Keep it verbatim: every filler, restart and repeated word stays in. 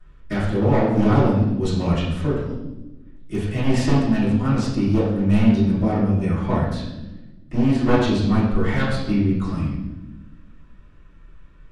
After all, the island was large and fertile. If any sentiment of honesty yet remained in the bottom of their hearts, these wretches might perhaps be reclaimed.